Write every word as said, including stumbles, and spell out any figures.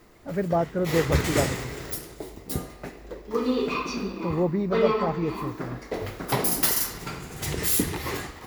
और फिर बात करो देशभक्ति गाने की, तो वो भी मतलब काफ़ी अच्छे होते हैं।